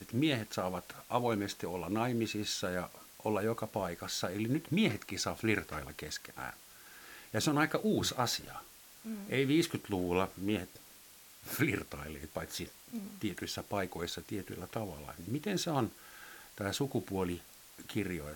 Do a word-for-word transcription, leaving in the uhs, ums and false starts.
että miehet saavat avoimesti olla naimisissa ja olla joka paikassa. Eli nyt miehetkin saa flirtailla keskenään. Ja se on aika uusi asia. Mm. Ei viisikymmentäluvulla miehet flirtailivat, paitsi mm. tietyissä paikoissa tietyllä tavalla. Miten se on tämä sukupuolikirjo?